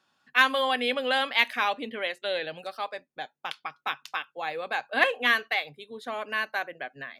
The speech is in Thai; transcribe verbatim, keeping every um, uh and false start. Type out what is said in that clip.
อ่ะมึงวันนี้มึงเริ่ม account Pinterest เลยแล้วมึงก็เข้าไปแบบปักปักปักปักไว้ว่าแบบเอ้ยงานแต่งที่กูชอบหน้าตาเป็นแบบไหน